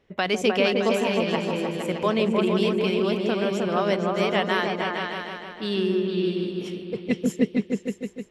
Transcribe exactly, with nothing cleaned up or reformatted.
Me parece que hay cosas en las que se pone a imprimir que digo, esto no se lo va a vender a nadie. Y...